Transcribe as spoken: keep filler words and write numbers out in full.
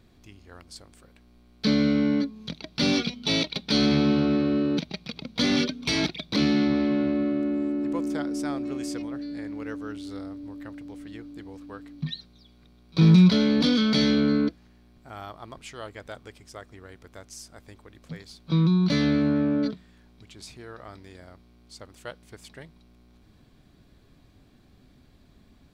D here on the seventh fret. They both sound really similar, and whatever's uh, more comfortable for you, they both work. Uh, I'm not sure I got that lick exactly right, but that's, I think, what he plays, which is here on the uh, seventh fret, fifth string.